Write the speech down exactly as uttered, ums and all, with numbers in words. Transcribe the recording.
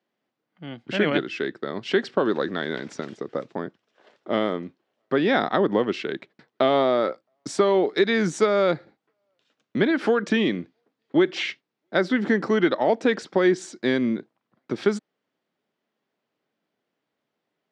Hmm. We should anyway. get a shake, though. Shake's probably like ninety-nine cents at that point. Um, but yeah, I would love a shake. Uh, so it is uh, minute fourteen, which, as we've concluded, all takes place in the physical